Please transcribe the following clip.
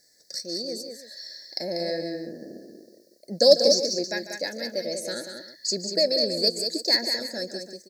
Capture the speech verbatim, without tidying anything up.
prise. Euh, d'autres que j'ai trouvées particulièrement intéressantes. J'ai beaucoup aimé les explications qui ont été faites